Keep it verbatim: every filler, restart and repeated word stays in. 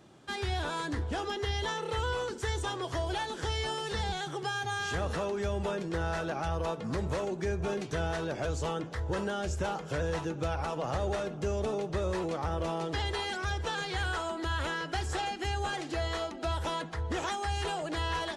شخوا يومنا العرب من فوق بنت الحصان والناس تاخذ بعضها والدروب وعران بني عطا يومها بالسيف والجب خان يحولون